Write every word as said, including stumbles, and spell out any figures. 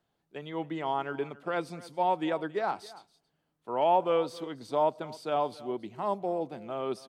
then you will be honored in the presence of all the other guests. For all those who exalt themselves will be humbled, and those